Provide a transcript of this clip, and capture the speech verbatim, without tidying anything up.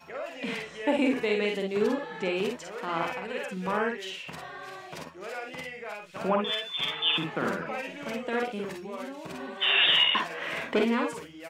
They made the new date. Uh, I think it's March twenty-third. twenty-third in Rio. They announced